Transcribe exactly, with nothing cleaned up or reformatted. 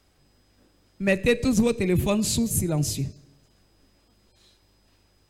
Mettez tous vos téléphones sous silencieux.